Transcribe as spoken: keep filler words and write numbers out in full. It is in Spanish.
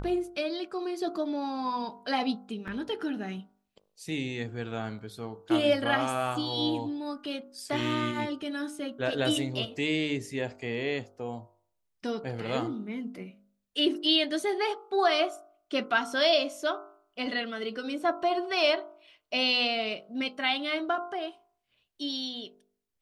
Pens- él comenzó como la víctima, ¿no te acordáis? Sí, es verdad, empezó Que el cabizbajo, racismo, que tal, sí, que no sé la- qué. las Y eh, injusticias, que esto, es verdad. totalmente. Y, y entonces después que pasó eso, el Real Madrid comienza a perder, eh, me traen a Mbappé y